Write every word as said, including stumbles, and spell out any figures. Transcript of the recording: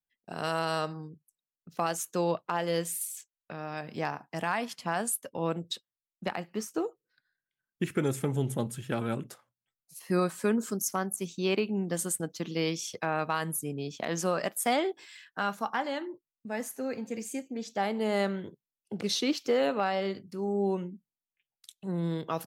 ähm, was du alles äh, ja, erreicht hast. Und wie alt bist du? Ich bin jetzt fünfundzwanzig Jahre alt. Für fünfundzwanzigjährigen, das ist natürlich äh, wahnsinnig. Also erzähl, äh, vor allem, weißt du, interessiert mich deine Geschichte, weil du mh, auf